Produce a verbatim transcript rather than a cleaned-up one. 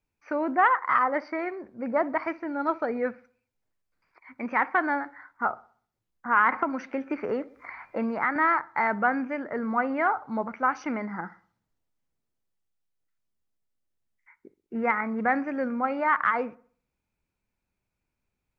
سودا علشان بجد احس ان انا صيفت. انتي عارفه ان انا ه- عارفه مشكلتي في ايه؟ اني انا آه، بنزل الميه وما بطلعش منها. يعني بنزل الميه عايز.